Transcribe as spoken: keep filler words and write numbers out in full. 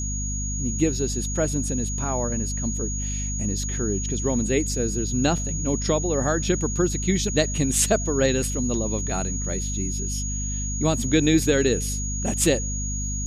And he gives us his presence and his power and his comfort and his courage. Because Romans eight says there's nothing, no trouble or hardship or persecution that can separate us from the love of God in Christ Jesus. You want some good news? There it is. That's it.